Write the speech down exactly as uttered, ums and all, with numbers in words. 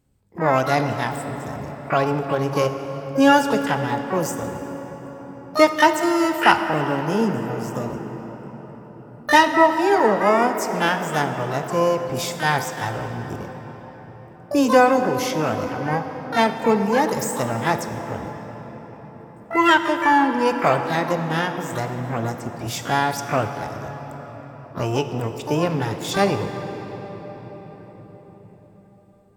با آدمی حرف میزنه، کاری میکنه که نیاز به تمرکز داره، دقت فعالانه نیاز داره. در باقی اوقات مغز در حالت پیش‌فرض قرار میگیره، بیدار و هوشیاره اما در کلیت استراحت میکنه. محققان روی کارکرد مغز در این حالت پیش‌فرض کار کردن و یک نکته محشری رو